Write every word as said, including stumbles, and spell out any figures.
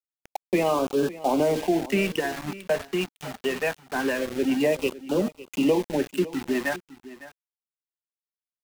On a un côté de la municipalité qui se déverse dans la rivière Gatineau, puis l'autre moitié qui se déverse